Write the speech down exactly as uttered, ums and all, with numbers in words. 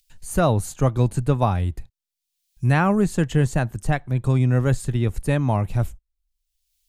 cells struggle to divide. Now researchers at the Technical University of Denmark have